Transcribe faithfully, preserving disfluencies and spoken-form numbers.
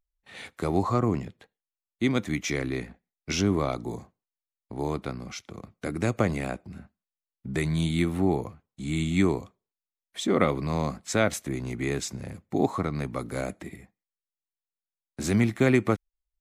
Кого хоронят? Им отвечали: живаго. Вот оно что. Тогда понятно. Да не его, ее. Все равно, царствие небесное, похороны богатые. Замелькали по